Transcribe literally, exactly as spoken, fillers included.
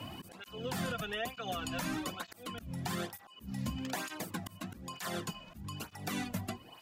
There's a little bit of an angle on this, so I'm assuming